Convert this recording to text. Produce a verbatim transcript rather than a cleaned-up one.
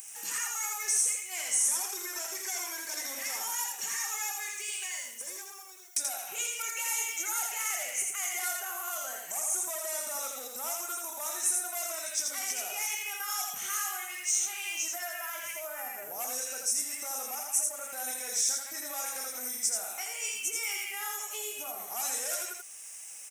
power over sickness. Power over demons. He forgave drug addicts and alcoholics. And he gave them all power to change their life forever. And he did no evil.